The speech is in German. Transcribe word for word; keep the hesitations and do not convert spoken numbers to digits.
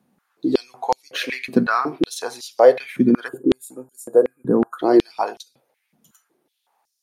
Janukowitsch legte dar, dass er sich weiter für den rechtmäßigen Präsidenten der Ukraine halte.